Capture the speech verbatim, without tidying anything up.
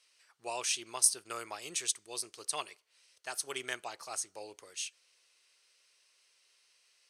while she must have known my interest wasn't platonic. That's what he meant by classic bowl approach.